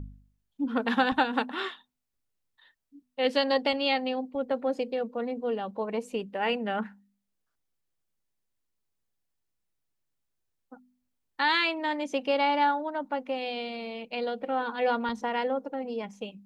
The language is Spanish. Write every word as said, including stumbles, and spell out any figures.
Eso no tenía ni un punto positivo por ningún lado, pobrecito. Ay, no. Ay, no, ni siquiera era uno para que el otro a- lo amasara al otro y así.